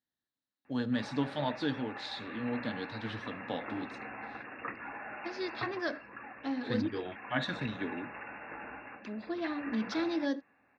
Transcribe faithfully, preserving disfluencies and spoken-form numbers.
我每次都放到最后吃，因为我感觉它就是很饱肚子。但是它那个，哎，我就很油，而且很油。不会啊，你蘸那个